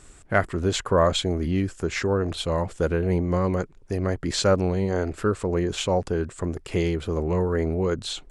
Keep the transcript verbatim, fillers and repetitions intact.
After this crossing, the youth assured himself that at any moment they might be suddenly and fearfully assaulted from the caves of the lowering woods.